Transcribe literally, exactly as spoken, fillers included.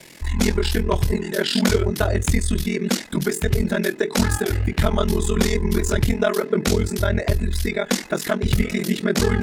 Mir bestimmt noch in der Schule und da erzählst du jedem, du bist im Internet der Coolste. Wie kann man nur so leben mit seinen Kinder-Rap-Impulsen? Deine Adlibs, Digga, das kann ich wirklich nicht mehr dulden.